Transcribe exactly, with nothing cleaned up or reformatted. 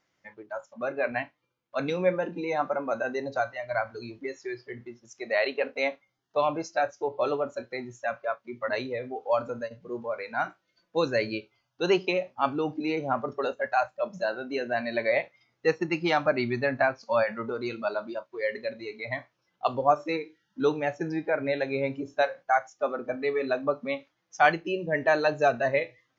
Beta खबर करना है। और न्यू मेंबर के लिए यहाँ पर हम बता देना चाहते हैं, अगर आप लोग यूपीएससी और स्टेट पीसीएस की तैयारी करते हैं तो आप इस टास्क को फॉलो कर सकते हैं, जिससे आपकी आपकी पढ़ाई है वो और ज्यादा इंप्रूव और एनहांस हो जाएगी। तो देखिए आप लोगों के लिए यहाँ पर थोड़ा सा टास्क अब ज्यादा दिया जाने लगा है। जैसे देखिए यहाँ पर रिवीजन टास्क और एडिटोरियल वाला भी आपको ऐड कर दिए गए हैं। अब बहुत से लोग मैसेज भी करने लगे हैं कि सर टास्क कवर करने में लगभग में साढ़े तीन घंटा लग जाता है,